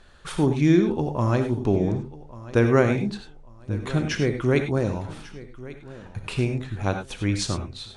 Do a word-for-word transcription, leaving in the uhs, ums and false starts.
Before you or I were born, there reigned, in a country a great way off, a king who had three sons.